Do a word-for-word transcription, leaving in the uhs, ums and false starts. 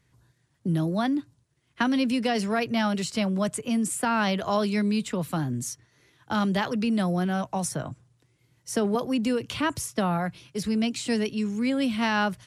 No one? How many of you guys right now understand what's inside all your mutual funds? Um, that would be no one also. So what we do at Capstar is we make sure that you really have